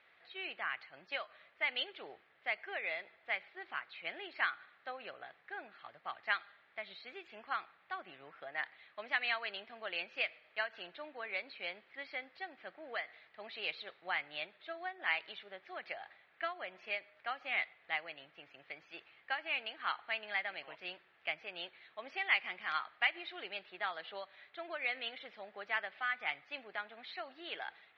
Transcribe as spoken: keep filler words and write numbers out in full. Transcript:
巨大成就，在民主、在个人、在司法权利上都有了更好的保障。但是实际情况到底如何呢？我们下面要为您通过连线邀请中国人权资深政策顾问，同时也是晚年周恩来一书的作者高文谦高先生来为您进行分析。高先生您好，欢迎您来到美国之音，感谢您。我们先来看看啊，白皮书里面提到了说，中国人民是从国家的发展进步当中受益了，